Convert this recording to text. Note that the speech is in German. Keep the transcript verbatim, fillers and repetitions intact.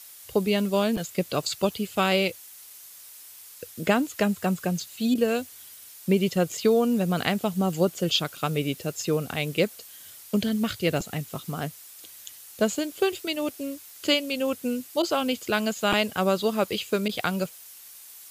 probieren wollen. Es gibt auf Spotify ganz, ganz, ganz, ganz viele Meditationen, wenn man einfach mal Wurzelchakra-Meditation eingibt. Und dann macht ihr das einfach mal. Das sind fünf Minuten, zehn Minuten, muss auch nichts Langes sein, aber so habe ich für mich angefangen,